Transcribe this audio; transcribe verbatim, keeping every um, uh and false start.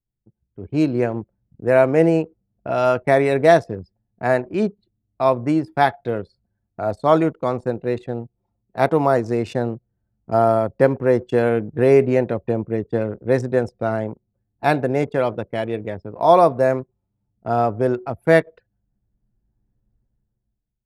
to helium. There are many uh, carrier gases, and each of these factors, uh, solute concentration, atomization, uh, temperature, gradient of temperature, residence time, and the nature of the carrier gases, all of them uh, will affect